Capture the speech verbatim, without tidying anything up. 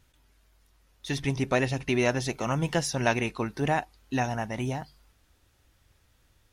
Sus principales actividades económicas son la agricultura, la ganadería.